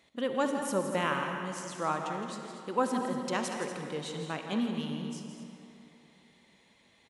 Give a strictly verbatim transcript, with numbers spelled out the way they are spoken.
But it wasn't so bad, Missus Rogers. It wasn't a desperate condition by any means.